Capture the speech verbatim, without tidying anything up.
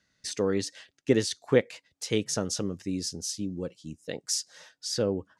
stories, get his quick takes on some of these and see what he thinks. So